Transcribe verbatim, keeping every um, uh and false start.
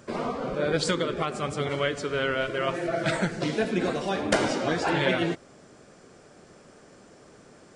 Uh, they've still got the pads on, so I'm going to wait till they're, uh, they're off. You've definitely got the height on, I suppose. Yeah.